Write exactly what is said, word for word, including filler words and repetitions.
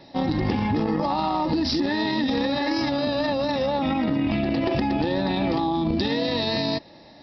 We're all the same.